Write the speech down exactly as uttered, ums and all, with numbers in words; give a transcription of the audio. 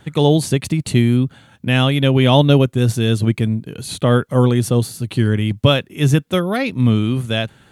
Typical old sixty-two. Now, you know, we all know what this is. We can start early Social Security, but is it the right move that